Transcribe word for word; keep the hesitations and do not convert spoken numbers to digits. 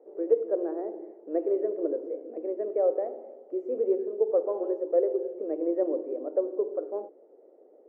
Predict करना है mechanism की मदद से। मैकेनिज्म क्या होता है, किसी भी रिएक्शन को परफॉर्म होने से पहले कुछ उसकी मैकेनिज्म होती है, मतलब उसको परफॉर्म